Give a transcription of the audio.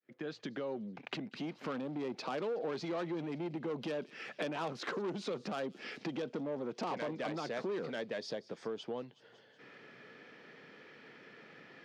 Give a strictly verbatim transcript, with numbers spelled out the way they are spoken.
like this to go compete for an N B A title, or is he arguing they need to go get an Alex Caruso type to get them over the top? I'm, dissect, I'm not clear. Can I dissect the first one?